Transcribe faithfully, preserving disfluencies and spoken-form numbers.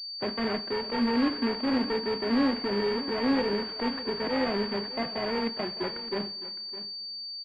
kommunismi kuritegude muuseumi ja uurimiskuskuse rajamiseks Patareikomplekti.